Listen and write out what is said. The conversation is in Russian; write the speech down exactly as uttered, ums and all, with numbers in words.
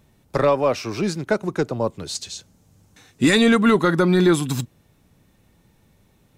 про вашу жизнь. Как вы к этому относитесь? Я не люблю, когда мне лезут в...